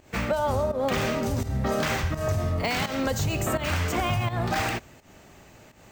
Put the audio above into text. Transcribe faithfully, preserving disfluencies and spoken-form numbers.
And my cheeks ain't tan.